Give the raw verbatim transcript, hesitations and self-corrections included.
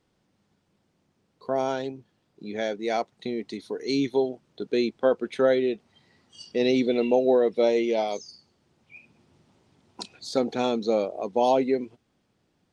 crime. You have the opportunity for evil to be perpetrated, and even a more of a uh, sometimes a, a volume